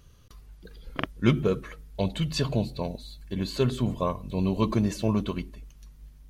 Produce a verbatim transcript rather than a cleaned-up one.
Le peuple, en toutes circonstances, est le seul souverain dont nous reconnaissons l'autorité.